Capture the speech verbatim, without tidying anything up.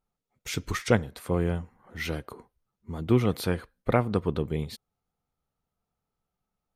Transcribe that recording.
"Przypuszczenie twoje, rzekł, ma dużo cech prawdopodobieństwa."